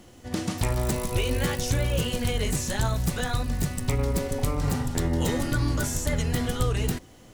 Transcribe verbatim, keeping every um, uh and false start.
Midnight train headed southbound. Oh, number seven in the loaded